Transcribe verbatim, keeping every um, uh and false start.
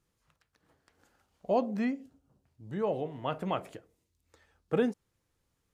Oddiy buyog'im matematika. Birinchi